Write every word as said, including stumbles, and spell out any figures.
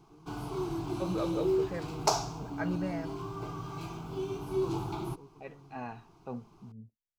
Ông ông ông có xem anime không? À, ông